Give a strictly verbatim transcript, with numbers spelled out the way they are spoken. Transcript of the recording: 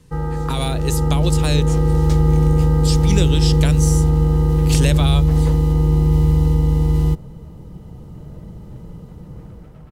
Aber es baut halt spielerisch ganz clever